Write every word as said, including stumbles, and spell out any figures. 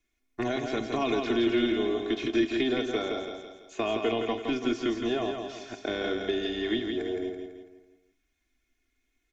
Ouais, ça me parle, tous les jeux dont- que tu décris là, ça, ça rappelle encore plus de souvenirs. Euh, mais oui, oui, euh,